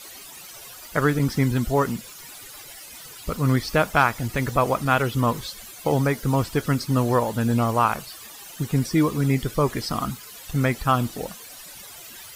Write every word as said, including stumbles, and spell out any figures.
Everything seems important. But when we step back and think about what matters most, what will make the most difference in the world and in our lives, we can see what we need to focus on, to make time for.